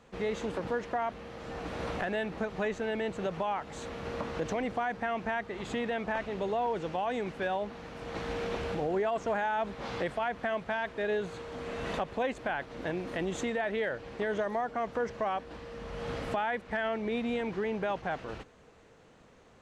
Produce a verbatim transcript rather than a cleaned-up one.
for first crop, and then put, placing them into the box. The twenty-five pound pack that you see them packing below is a volume fill. Well, we also have a five pound pack that is a place pack, and, and you see that here. Here's our Marcon first crop, five pound medium green bell pepper.